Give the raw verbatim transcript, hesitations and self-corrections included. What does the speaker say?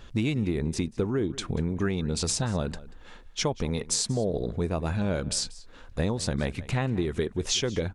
The Indians eat the root when green as a salad, chopping it small with other herbs. They also make a candy of it with sugar.